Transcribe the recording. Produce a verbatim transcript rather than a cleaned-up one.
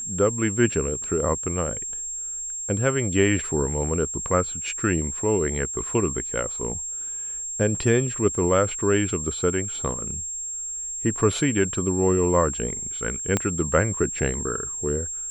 doubly vigilant throughout the night, and having gazed for a moment at the placid stream flowing at the foot of the castle, and tinged with the last rays of the setting sun, he proceeded to the royal lodgings, and entered the banquet chamber, where,